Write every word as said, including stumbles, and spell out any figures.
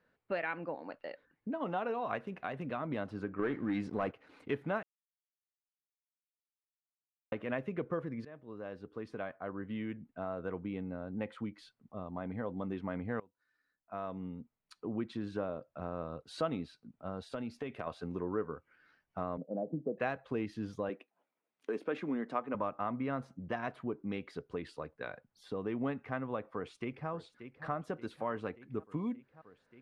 but I'm going with it. No, not at all. I think I think ambiance is a great reason. Like, if not, like, and I think a perfect example of that is a place that I, I reviewed uh, that'll be in uh, next week's uh, Miami Herald, Monday's Miami Herald, um, which is uh, uh, Sonny's, uh, Sonny Steakhouse in Little River. Um, and I think that that place is like, especially when you're talking about ambiance, that's what makes a place like that. So they went kind of like for a steakhouse, for a steakhouse concept steakhouse, as far as like the food.